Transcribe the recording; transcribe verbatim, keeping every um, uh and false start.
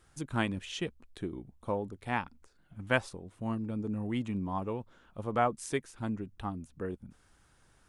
It's a kind of ship, too, called the Cat, a vessel formed on the Norwegian model of about six hundred tons burden.